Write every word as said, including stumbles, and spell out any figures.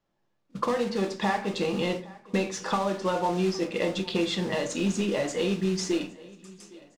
According to its packaging, it makes college-level music education as easy as A B C.